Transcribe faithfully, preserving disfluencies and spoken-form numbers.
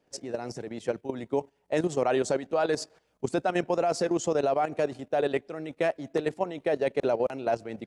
y darán servicio al público en sus horarios habituales. Usted también podrá hacer uso de la banca digital electrónica y telefónica, ya que elaboran las veinticuatro